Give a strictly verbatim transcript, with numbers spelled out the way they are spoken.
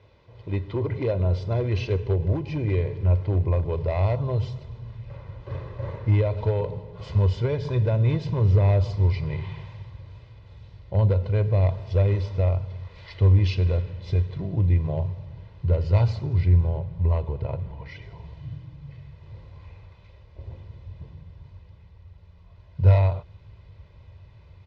Liturgija nas najviše pobuđuje na tu blagodarnost, iako smo svesni da nismo zaslužni, onda treba zaista što više da se trudimo da zaslužimo blagodat Božju. Da